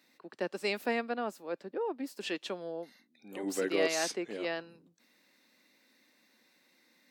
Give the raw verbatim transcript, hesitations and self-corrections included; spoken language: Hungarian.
Tehát az én fejemben az volt, hogy ó, biztos egy csomó Obsidian játék yeah. ilyen